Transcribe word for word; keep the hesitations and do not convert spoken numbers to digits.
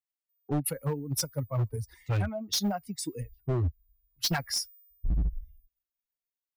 ونسكر البارونتيز. طيب. أنا مش نعطيك سؤال مش نعكس